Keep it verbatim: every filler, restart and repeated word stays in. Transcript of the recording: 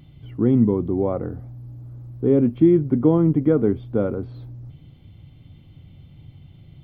rainbowed the water. They had achieved the going together status.